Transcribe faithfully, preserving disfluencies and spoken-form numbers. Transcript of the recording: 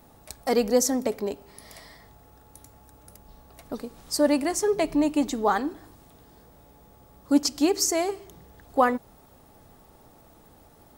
a regression technique. Okay. So, regression technique is one which gives a quant